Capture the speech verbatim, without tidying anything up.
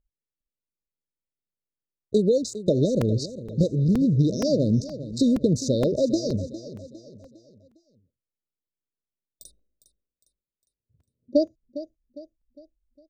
Erase the letters, but leave the island so you can sail again.